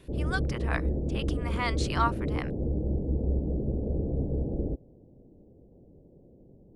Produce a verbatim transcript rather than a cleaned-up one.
He looked at her, taking the hand she offered him.